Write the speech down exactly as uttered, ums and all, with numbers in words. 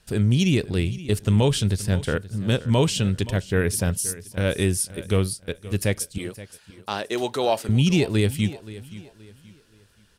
immediately if the motion detector motion detector is sensed uh, is it goes it detects you. Uh, it will go off immediately if you